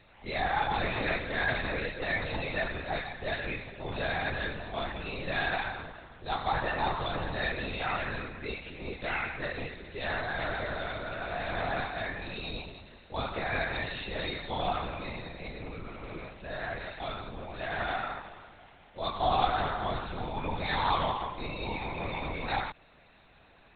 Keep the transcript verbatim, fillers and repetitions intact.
يا أهل الناس تكسلا أتخذ فلانا قليلا لقد أضلني عن الذكر بعد إذ جاءني وكان الشيطان للإنسان خذولا وقال الرسول يا ربي